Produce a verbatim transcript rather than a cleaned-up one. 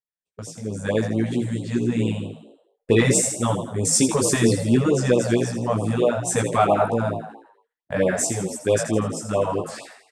assim, os dez mil dividido em três, não, em cinco ou seis vilas e às vezes uma vila separada, é, assim, uns dez quilômetros da outra.